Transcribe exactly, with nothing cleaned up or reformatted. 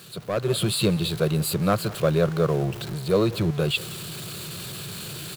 По адресу семьдесят один семнадцать Валерго Роуд. Сделайте удачно.